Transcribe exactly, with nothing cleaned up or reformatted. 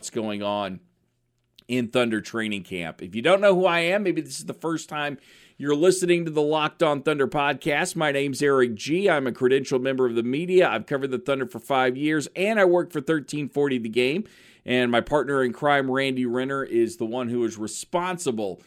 what's going on in Thunder training camp. If you don't know who I am, maybe this is the first time you're listening to the Locked On Thunder podcast. My name's Eric G. I'm a credentialed member of the media. I've covered the Thunder for five years, and I work for thirteen forty The Game. And my partner in crime, Randy Renner, is the one who is responsible